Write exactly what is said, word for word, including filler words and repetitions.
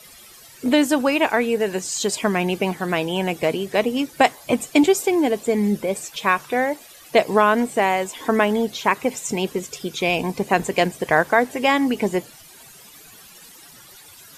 There's a way to argue that this is just Hermione being Hermione and a goody-goody, but it's interesting that it's in this chapter that Ron says, Hermione, check if Snape is teaching Defense Against the Dark Arts again, because if